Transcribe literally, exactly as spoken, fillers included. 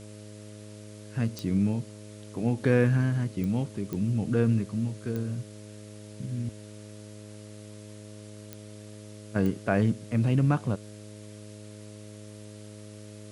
Hai triệu mốt cũng ok ha, hai triệu mốt thì cũng một đêm thì cũng ok. Tại tại em thấy nó mắc là